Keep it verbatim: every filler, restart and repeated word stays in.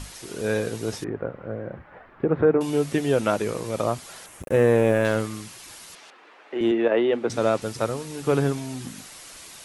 eh, es decir, eh, quiero ser un multimillonario, ¿verdad? Eh, y de ahí empezar a pensar, "Mm, ¿cuál es el